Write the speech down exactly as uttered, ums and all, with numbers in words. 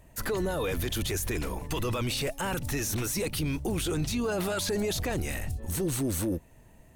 Doskonałe wyczucie stylu. Podoba mi się artyzm, z jakim urządziła wasze mieszkanie. www.